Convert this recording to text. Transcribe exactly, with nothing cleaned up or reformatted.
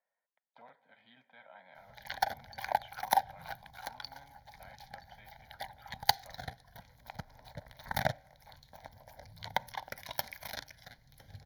Dort erhielt er eine Ausbildung in den Sportarten Turnen, Leichtathletik und Fußball.